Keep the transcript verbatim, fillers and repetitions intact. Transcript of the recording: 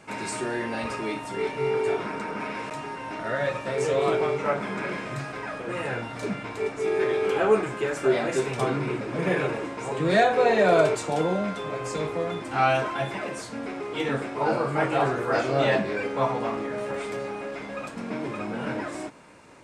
Destroyer nine two eight three. Alright, thanks a lot. Man, I wouldn't have guessed that. Do we have a uh, total, like, so far? Uh, I think it's either over five thousand. Yeah, well, hold on here first.